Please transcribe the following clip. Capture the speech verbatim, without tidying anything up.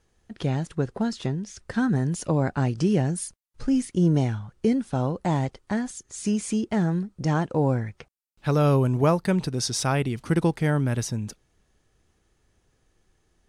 Podcast with questions, comments, or ideas, please email info at s c c m dot org. Hello and welcome to the Society of Critical Care Medicine's